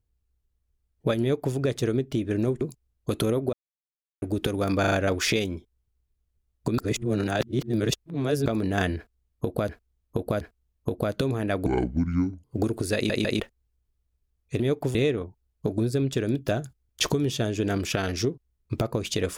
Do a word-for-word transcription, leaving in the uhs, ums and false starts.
Wanyuma y'okuvuga kilomita ibiri n'obuto otoore oruguuto rwa Mbarara-Bushenyi mazima munaana okwate omuhanda gwa buryo ogurikuza Ira. Enyuma y'okuva rero ogumiizemu kilomita kikumi nshanju na mushanju mpaka ohikire